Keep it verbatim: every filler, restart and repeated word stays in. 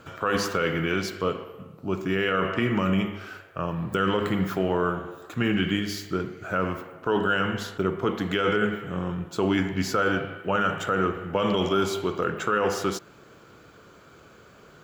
price tag it is, but with the A R P money, um, they're looking for communities that have programs that are put together. Um, so we decided, why not try to bundle this with our trail system?